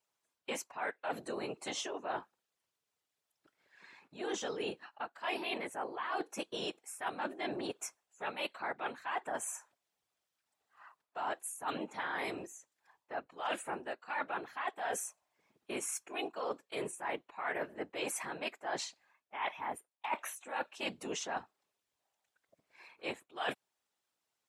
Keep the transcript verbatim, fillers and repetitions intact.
is part of doing teshuvah. Usually, a kohen is allowed to eat some of the meat from a karban chatas. But sometimes, the blood from the karban chatas is sprinkled inside part of the Beis Hamikdash that has extra kedusha. If blood